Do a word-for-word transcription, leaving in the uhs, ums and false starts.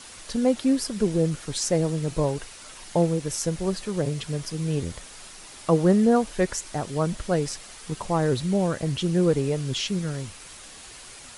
To make use of the wind for sailing a boat, only the simplest arrangements are needed. A windmill fixed at one place requires more ingenuity and machinery.